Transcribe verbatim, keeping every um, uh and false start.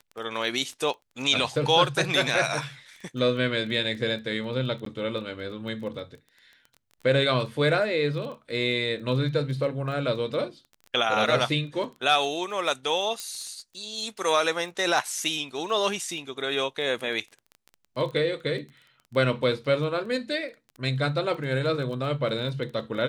pero no he visto ni los cortes ni nada. Los memes, bien, excelente. Vimos en la cultura de los memes, eso es muy importante. Pero digamos, fuera de eso, eh, no sé si te has visto alguna de las otras. Claro, las cinco. La uno, las dos y probablemente las cinco. Uno, dos y cinco creo yo que me he visto. Ok, ok. Bueno, pues personalmente me encantan la primera y la segunda, me parecen espectaculares.